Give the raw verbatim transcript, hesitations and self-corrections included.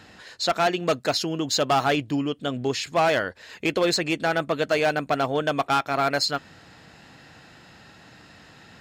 sakaling magkasunog sa bahay dulot ng bushfire. Ito ay sa gitna ng pagtataya ng panahon na makakaranas ng